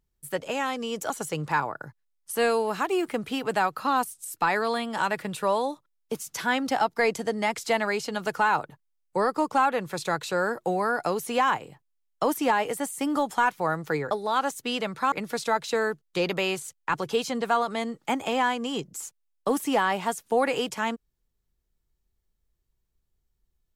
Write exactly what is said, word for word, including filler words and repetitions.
that A I needs processing power. So how do you compete without costs spiraling out of control? It's time to upgrade to the next generation of the cloud, Oracle Cloud Infrastructure, or O C I. O C I is a single platform for your a lot of speed and pro- infrastructure, database, application development, and A I needs. O C I has four to eight times